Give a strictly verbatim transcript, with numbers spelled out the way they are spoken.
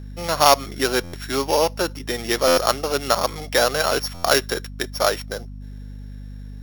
haben ihre Befürworter, die den jeweils anderen Namen gerne als veraltet bezeichnen.